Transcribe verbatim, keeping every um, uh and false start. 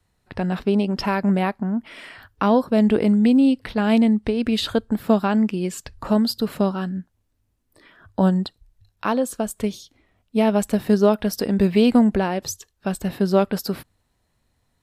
dann nach wenigen Tagen merken, auch wenn du in mini kleinen Babyschritten vorangehst, kommst du voran. Und alles, was dich, ja, was dafür sorgt, dass du in Bewegung bleibst, was dafür sorgt, dass du